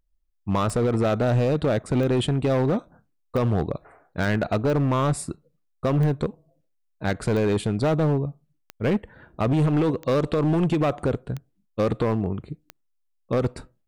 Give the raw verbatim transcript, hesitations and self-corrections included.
मास अगर ज्यादा है तो एक्सेलरेशन क्या होगा, कम होगा, एंड अगर मास कम है तो एक्सेलरेशन ज्यादा होगा, राइट। अभी हम लोग अर्थ और मून की बात करते हैं, अर्थ और मून की। अर्थ